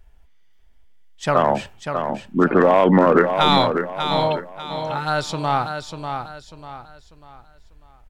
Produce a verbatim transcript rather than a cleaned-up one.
sjálfur, sjálfur. Við þurfum almaður, almaður, almaður. Það er svona, svona, svona, svona.